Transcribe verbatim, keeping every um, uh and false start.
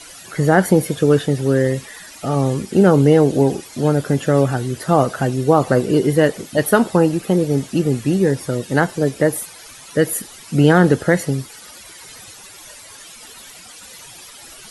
Because I've seen situations where, um, you know, men will want to control how you talk, how you walk. Like, is that at some point you can't even even be yourself, and I feel like that's that's beyond depressing.